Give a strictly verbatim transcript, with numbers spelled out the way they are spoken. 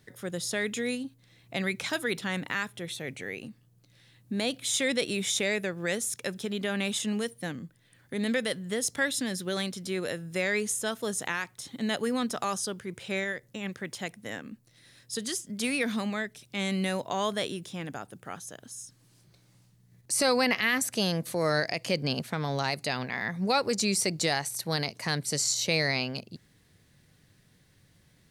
for the surgery and recovery time after surgery. Make sure that you share the risk of kidney donation with them. Remember that this person is willing to do a very selfless act and that we want to also prepare and protect them. So just do your homework and know all that you can about the process. So when asking for a kidney from a live donor, what would you suggest when it comes to sharing?